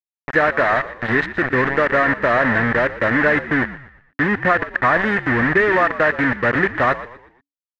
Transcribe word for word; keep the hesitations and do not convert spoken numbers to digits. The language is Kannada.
ಜಾಗ ಎಷ್ಟು ದೊಡ್ಡದ ಅಂತ ನಂಗ ತಂಗಾಯ್ತು. ಇಂಥ ಖಾಲಿ ಇದು ಒಂದೇ ವಾರದಾಗಿ ಬರ್ಲಿಕ್ಕಾತ್.